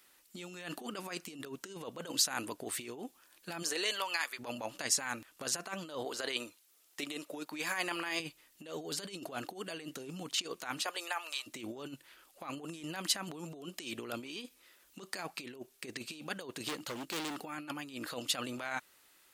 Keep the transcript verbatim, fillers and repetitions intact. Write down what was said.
Nhiều người Hàn Quốc đã vay tiền đầu tư vào bất động sản và cổ phiếu, làm dấy lên lo ngại về bong bóng tài sản và gia tăng nợ hộ gia đình. Tính đến cuối quý hai năm nay, nợ hộ gia đình của Hàn Quốc đã lên tới một triệu tám trăm lẻ năm nghìn tỷ won, khoảng một nghìn năm trăm bốn mươi tư tỷ đô la Mỹ, mức cao kỷ lục kể từ khi bắt đầu thực hiện thống kê liên quan năm hai nghìn không trăm lẻ ba.